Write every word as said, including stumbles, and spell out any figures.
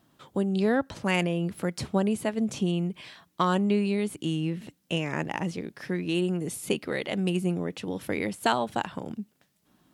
When you're planning for twenty seventeen on New Year's Eve and as you're creating this sacred, amazing ritual for yourself at home,